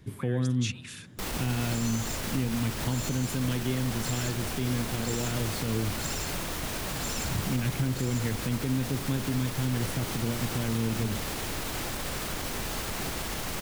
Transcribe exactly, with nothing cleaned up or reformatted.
perform. Where's the chief? Um, you know, my confidence in my games as high as it's been in quite a while, so I mean, I can't go in here thinking that this might be my time. I just have to go out and play really good.